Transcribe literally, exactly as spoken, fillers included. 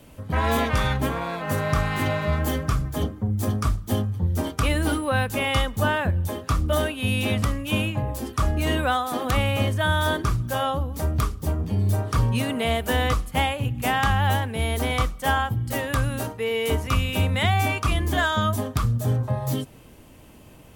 You work and work for years and years. You're always on the go. You never take a minute off, too busy making dough.